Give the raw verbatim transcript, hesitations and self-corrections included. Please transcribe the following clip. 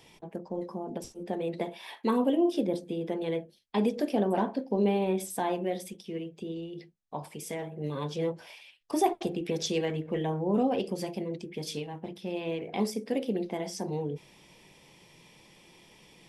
Concordo assolutamente. Ma volevo chiederti, Daniele, hai detto che hai lavorato come Cyber Security Officer, immagino. Cos'è che ti piaceva di quel lavoro e cos'è che non ti piaceva? Perché è un settore che mi interessa molto.